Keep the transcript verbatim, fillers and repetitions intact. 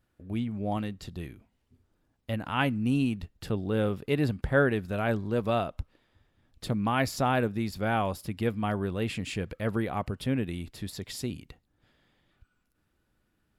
we wanted to do. And I need to live, it is imperative that I live up to my side of these vows to give my relationship every opportunity to succeed.